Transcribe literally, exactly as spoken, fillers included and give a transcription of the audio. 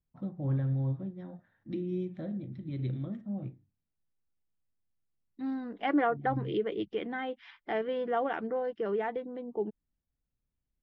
cơ hội là ngồi với nhau đi tới những cái địa điểm mới thôi. Ừ, em là Ừ. đồng ý với ý kiến này, tại vì lâu lắm rồi kiểu gia đình mình cũng